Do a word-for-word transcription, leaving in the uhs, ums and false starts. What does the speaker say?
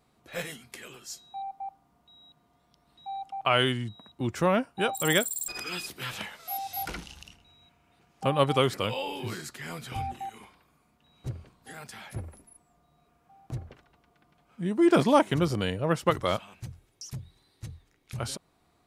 Painkillers. I will try. Yep, there we go. That's better. Don't overdose though. I always count on you. Can't I? He really does like him, doesn't he? I respect that. I